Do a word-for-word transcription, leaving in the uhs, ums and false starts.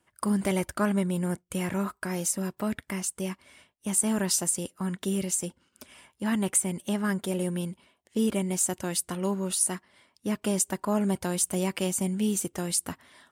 Kuuntelet kolme minuuttia rohkaisua podcastia ja seurassasi on Kirsi. Johanneksen evankeliumin viidennessätoista luvussa jakeesta kolmetoista jakeeseen viisitoista